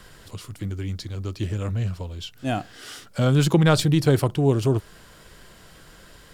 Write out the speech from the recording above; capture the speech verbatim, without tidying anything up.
was voor twintig drieëntwintig, dat die heel erg meegevallen is. Ja. Uh, dus de combinatie van die twee factoren zorgt